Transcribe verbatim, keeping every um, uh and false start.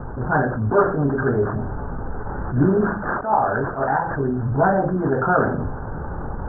the sun is bursting into creation. These stars are actually one idea occurring